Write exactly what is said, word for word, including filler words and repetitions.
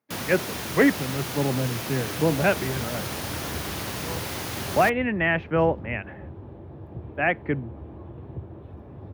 Get the sweep in this little mini-series. Wouldn't that be interesting? Lightning in Nashville, man. That could